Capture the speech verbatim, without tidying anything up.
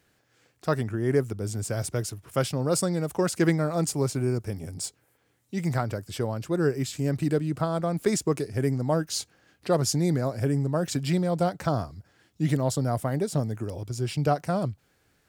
talking creative, the business aspects of professional wrestling, and of course giving our unsolicited opinions. You can contact the show on Twitter at H T M P W Pod, on Facebook at Hitting the Marks, drop us an email at hitting the marks at gmail dot com. You can also now find us on the gorilla position dot com.